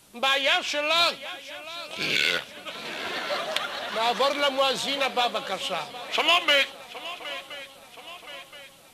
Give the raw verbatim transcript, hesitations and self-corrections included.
בעיה שלך. נעבור למואזין הבא בבקשה. שלום.